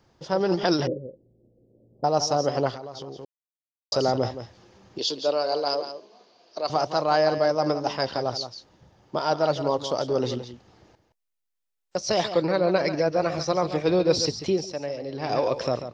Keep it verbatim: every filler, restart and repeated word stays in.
فهم محلها خلاص سامحنا خلاص سلامة يسد الله رفعت الراية البيضاء من ضحين خلاص ما أدرج ما أقصد ولا شيء. الصحيح كنا لنا أجدادنا حصلان في حدود الستين سنة يعني لها أو أكثر.